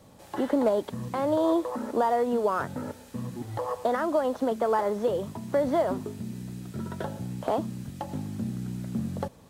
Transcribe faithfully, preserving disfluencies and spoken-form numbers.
You can make any letter you want. And I'm going to make the letter Z for zoo. Okay?